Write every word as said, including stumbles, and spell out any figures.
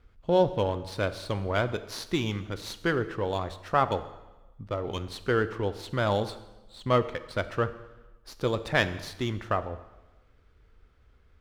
Hawthorne says somewhere that steam has spiritualized travel, though unspiritual smells, smoke, et cetera still attend steam travel.